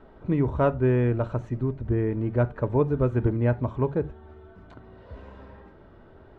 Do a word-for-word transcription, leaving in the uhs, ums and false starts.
מיוחד לחסידות בנהיגת כבוד זה בזה, במניעת מחלוקת?